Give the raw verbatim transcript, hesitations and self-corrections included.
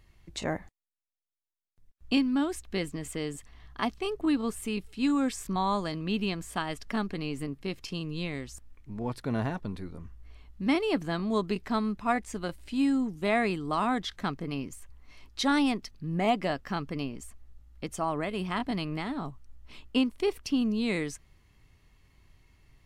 future. In most businesses, I think we will see fewer small and medium-sized companies in fifteen years. What's going to happen to them? Many of them will become parts of a few very large companies, giant mega companies. It's already happening now. In fifteen years,